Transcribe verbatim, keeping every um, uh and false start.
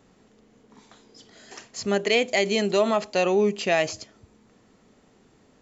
смотреть один дома вторую часть